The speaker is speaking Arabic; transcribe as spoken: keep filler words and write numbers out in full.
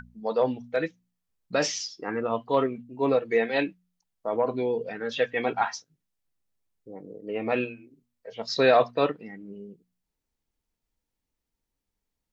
الموضوع مختلف. بس يعني لو هقارن جولر بيامال، فبرضه يعني انا شايف يامال احسن. يعني يامال شخصيه اكتر يعني.